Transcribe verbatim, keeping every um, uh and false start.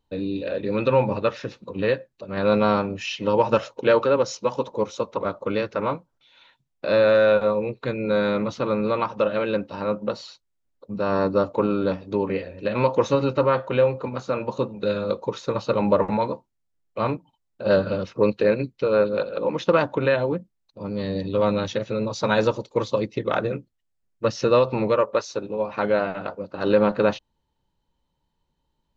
ال- اليومين دول ما بحضرش في الكلية. طبعا يعني أنا مش اللي هو بحضر في الكلية وكده، بس باخد كورسات تبع الكلية. تمام. آه ممكن آه مثلا إن أنا أحضر أيام الامتحانات بس. ده ده كل حضوري يعني. لا، إما الكورسات اللي تبع الكلية ممكن مثلا باخد آه كورس مثلا برمجة. تمام. آه فرونت إند. آه هو مش تبع الكلية أوي. تمام، يعني اللي هو أنا شايف إن أنا أصلا عايز آخد كورس أي تي بعدين. بس دوت مجرد بس اللي هو حاجة بتعلمها كده